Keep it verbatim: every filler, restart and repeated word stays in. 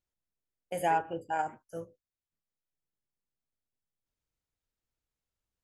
Esatto, esatto.